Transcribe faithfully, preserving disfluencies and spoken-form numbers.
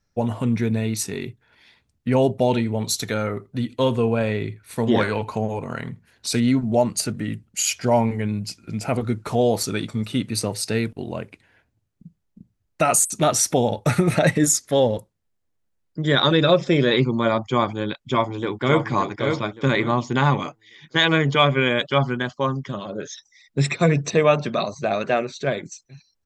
one hundred eighty, your body wants to go the other way from what Yeah. you're cornering. So you want to be strong and and have a good core so that you can keep yourself stable. Like that's that's sport. That is sport. Yeah, I mean, I feel it even when I'm driving a driving a little go-kart that goes like thirty miles an hour, let alone driving a driving an F one car that's that's going two hundred miles an hour down the straight.